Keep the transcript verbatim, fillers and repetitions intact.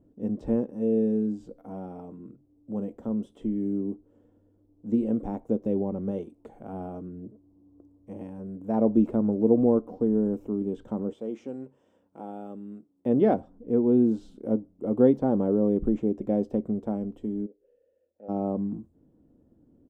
Intent is um, when it comes to the impact that they want to make. Um, and that'll become a little more clear through this conversation. Um, and yeah, it was a, a great time. I really appreciate the guys taking time to um,